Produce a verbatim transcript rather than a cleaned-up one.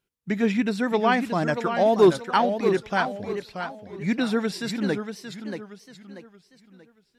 Because you deserve a because lifeline deserve after a lifeline all those after outdated all those platforms. Outdated platforms. You deserve a system that